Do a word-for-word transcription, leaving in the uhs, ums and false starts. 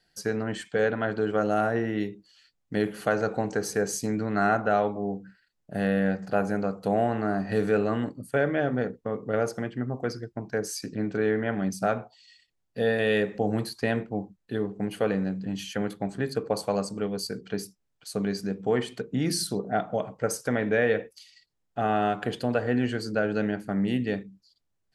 você não espera, mas Deus vai lá e meio que faz acontecer assim do nada, algo é, trazendo à tona, revelando. Foi a minha, minha- basicamente a mesma coisa que acontece entre eu e minha mãe, sabe? É, por muito tempo, eu, como te falei, né, a gente tinha muito conflito, eu posso falar sobre você pra esse- sobre isso depois. Isso, para você ter uma ideia, a questão da religiosidade da minha família